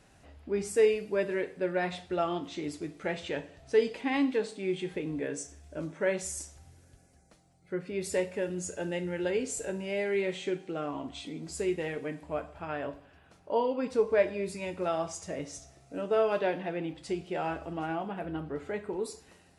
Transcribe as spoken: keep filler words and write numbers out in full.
We see whether it, the rash blanches with pressure. So you can just use your fingers and press for a few seconds and then release, and the area should blanch. You can see there it went quite pale. Or we talk about using a glass test. And although I don't have any petechiae on my arm, I have a number of freckles,